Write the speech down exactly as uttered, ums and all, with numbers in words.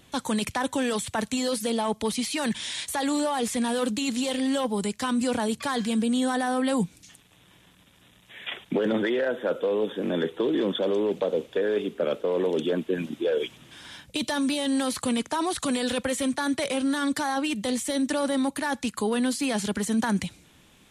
a conectar con los partidos de la oposición. Saludo al senador Didier Lobo de Cambio Radical. Bienvenido a la W. Buenos días a todos en el estudio. Un saludo para ustedes y para todos los oyentes en el día de hoy. Y también nos conectamos con el representante Hernán Cadavid del Centro Democrático. Buenos días, representante.